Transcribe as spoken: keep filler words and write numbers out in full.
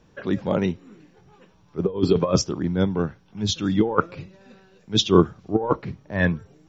funny for those of us that remember Mister York, Mister Rourke, and